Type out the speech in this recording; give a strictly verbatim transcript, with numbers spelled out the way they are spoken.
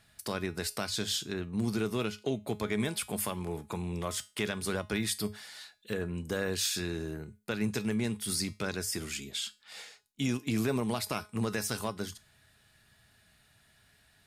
história das taxas moderadoras ou copagamentos, conforme como nós queiramos olhar para isto, das, para internamentos e para cirurgias. E, e lembro-me, lá está, numa dessas rodas